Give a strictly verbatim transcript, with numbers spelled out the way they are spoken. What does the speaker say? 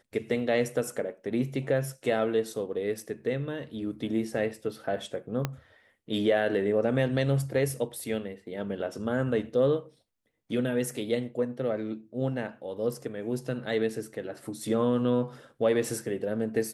que tenga estas características, que hable sobre este tema y utiliza estos hashtags, ¿no? Y ya le digo, dame al menos tres opciones, y ya me las manda y todo. Y una vez que ya encuentro al- una o dos que me gustan, hay veces que las fusiono o hay veces que literalmente